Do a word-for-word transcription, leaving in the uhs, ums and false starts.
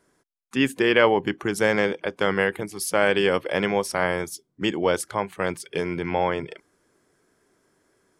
These data will be presented at the American Society of Animal Science Midwest Conference in Des Moines.